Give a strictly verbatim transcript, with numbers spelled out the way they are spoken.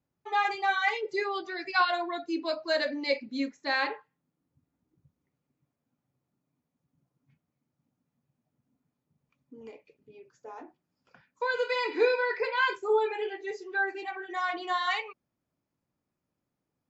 ninety-nine dual jersey auto rookie booklet of Nick Bjugstad. Nick Bjugstad. For the Vancouver Canucks, limited edition jersey number ninety-nine.